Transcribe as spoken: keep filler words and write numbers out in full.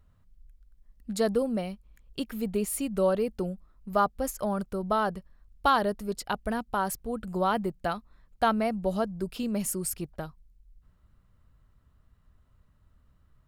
ਜਦੋਂ ਮੈਂ ਇੱਕ ਵਿਦੇਸੀ ਦੌਰੇ ਤੋਂ ਵਾਪਸ ਆਉਣ ਤੋਂ ਬਾਅਦ ਭਾਰਤ ਵਿੱਚ ਆਪਣਾ ਪਾਸਪੋਰਟ ਗੁਆ ਦਿੱਤਾ ਤਾਂ ਮੈਂ ਬਹੁਤ ਦੁਖੀ ਮਹਿਸੂਸ ਕੀਤਾ।